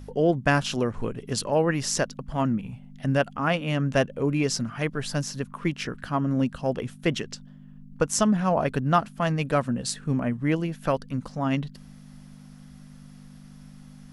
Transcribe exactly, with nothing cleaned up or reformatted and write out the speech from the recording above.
old bachelorhood is already set upon me, and that I am that odious and hypersensitive creature commonly called a fidget, but somehow I could not find the governess whom I really felt inclined to